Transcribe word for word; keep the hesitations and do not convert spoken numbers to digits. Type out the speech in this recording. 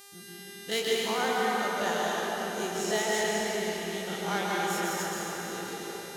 They can argue about exactly, you know, arguments